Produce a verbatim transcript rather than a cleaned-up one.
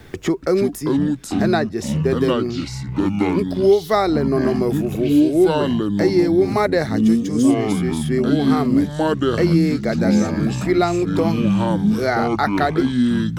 tso eŋuti hena dzesidede nu. Ŋkuwo va le nɔnɔme vovovowo me eye woma ɖe hatsotso suesuesuewo hã me eye gadaglamoŋkui la ŋutɔ ɣa akaɖi